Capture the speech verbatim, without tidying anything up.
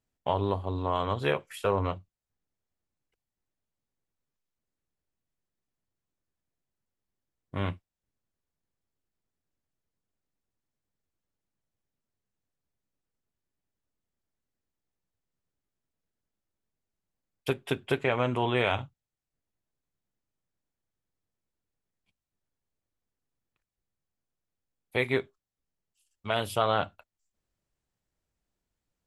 Allah Allah, nasıl yapmışlar onu? Hı. Tık tık tık hemen doluyor ya. Peki ben sana